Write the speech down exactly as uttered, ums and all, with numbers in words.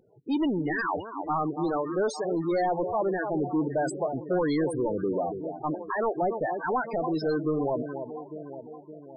Even now, um, you know, they're saying, yeah, we're probably not going to do the best, but in four years we're going to do well. Um, I don't like that. I want companies that are doing well.